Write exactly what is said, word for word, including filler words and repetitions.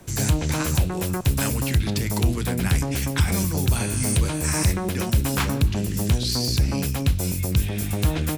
got power. I want you to take over the night. I don't know about you, but I don't want to be the same.